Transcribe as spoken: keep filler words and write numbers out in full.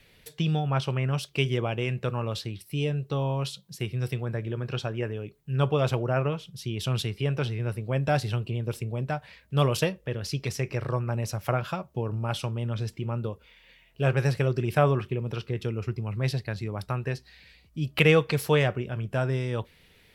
Estimo más o menos que llevaré en torno a los seiscientos, seiscientos cincuenta kilómetros a día de hoy. No puedo aseguraros si son seiscientos, seiscientos cincuenta, si son quinientos cincuenta, no lo sé, pero sí que sé que rondan esa franja por más o menos estimando las veces que lo he utilizado, los kilómetros que he hecho en los últimos meses, que han sido bastantes, y creo que fue a, a mitad de